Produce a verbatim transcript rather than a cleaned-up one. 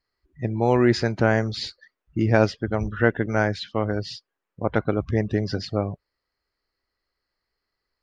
In more recent times, he has become recognized for his watercolor paintings as well.